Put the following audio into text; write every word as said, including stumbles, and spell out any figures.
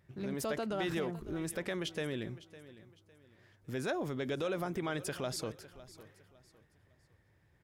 למצוא את הדרכים. בדיוק, זה מסתכם בשתי מילים. וזהו, ובגדול הבנתי מה אני צריך לעשות.